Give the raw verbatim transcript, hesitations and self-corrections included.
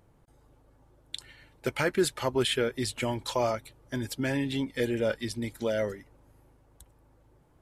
The paper's publisher is John Clarke and its managing editor is Nick Lowry.